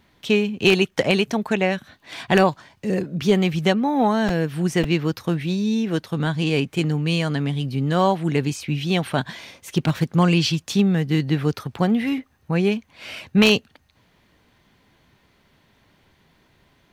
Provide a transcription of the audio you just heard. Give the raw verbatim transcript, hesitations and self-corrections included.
Et elle est, elle est en colère. Alors, euh, bien évidemment, hein, vous avez votre vie, votre mari a été nommé en Amérique du Nord, vous l'avez suivi, enfin, ce qui est parfaitement légitime de, de votre point de vue, voyez. Mais